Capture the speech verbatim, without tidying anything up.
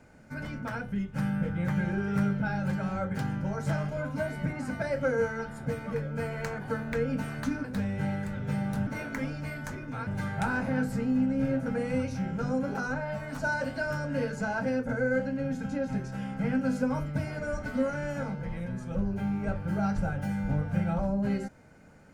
Beneath my feet, picking through a pile of garbage for some worthless piece of paper that's been getting there from me to me. Give meaning to my. I have seen the information on the lighter side of dumbness. I have heard the new statistics and the stomping on the ground, picking slowly up the rock slide. One thing always.